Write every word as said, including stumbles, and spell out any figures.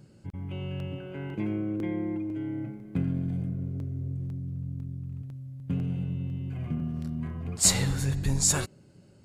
Se ho de pensar